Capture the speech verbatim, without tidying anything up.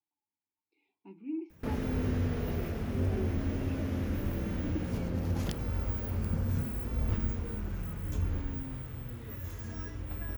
I've really